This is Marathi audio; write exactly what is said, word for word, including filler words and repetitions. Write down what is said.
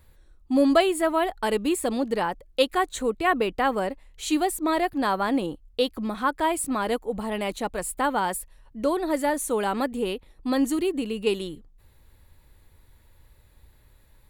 मुंबईजवळ अरबी समुद्रात एका छोट्या बेटावर शिवस्मारक नावाने एक महाकाय स्मारक उभारण्याच्या प्रस्तावास दोन हजार सोळा मध्ये मंजुरी दिली गेली.